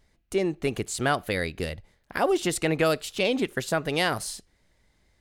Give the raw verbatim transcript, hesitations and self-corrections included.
Didn't think it smelt very good. I was just going to go exchange it for something else.